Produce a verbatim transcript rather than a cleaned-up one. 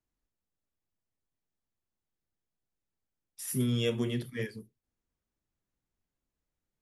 Sim, é bonito mesmo.